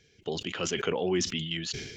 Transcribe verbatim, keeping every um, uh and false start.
because it could always be used